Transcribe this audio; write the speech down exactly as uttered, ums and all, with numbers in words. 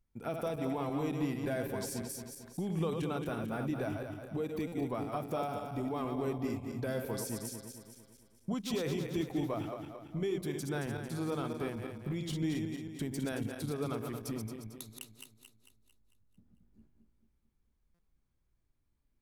after the one wey dey die for six. Goodluck Jonathan na leader wey take over after the one wey dey die for six. Which year he take over? May twenty-ninth, two thousand ten, reach May twenty-ninth, two thousand fifteen.